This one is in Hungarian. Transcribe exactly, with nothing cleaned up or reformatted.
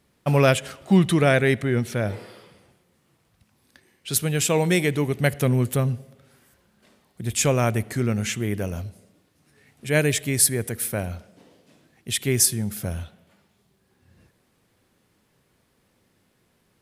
számolás kultúrára épüljön fel. És azt mondja Salomon, még egy dolgot megtanultam, hogy a család egy különös védelem. És erre is készüljetek fel. És készüljünk fel.